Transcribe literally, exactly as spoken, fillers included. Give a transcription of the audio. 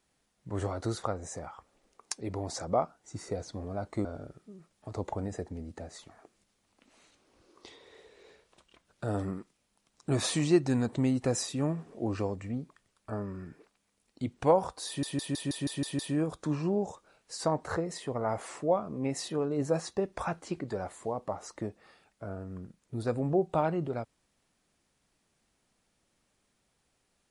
Bonjour à tous frères et sœurs, et bon sabbat si c'est à ce moment-là que euh, entreprenez cette méditation. Euh, le sujet de notre méditation aujourd'hui, euh, il porte sur, sur, sur, sur, sur, sur toujours centré sur la foi, mais sur les aspects pratiques de la foi, parce que euh, nous avons beau parler de la